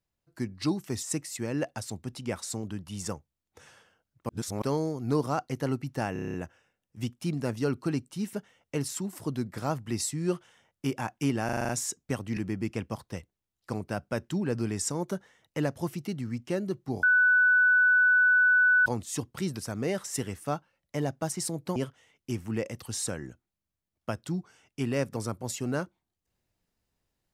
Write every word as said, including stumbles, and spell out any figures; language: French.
que Joe fait sexuelle à son petit garçon de dix ans. Pendant son temps, Nora est à l'hôpital. Victime d'un viol collectif, elle souffre de graves blessures et a hélas perdu le bébé qu'elle portait. Quant à Patou, l'adolescente, elle a profité du week-end pour grande surprise de sa mère, Serefa, elle a passé son temps et voulait être seule. Patou, élève dans un pensionnat,